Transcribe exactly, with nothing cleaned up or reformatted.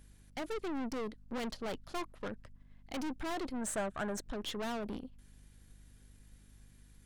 Everything he did went like clockwork, and he prided himself on his punctuality.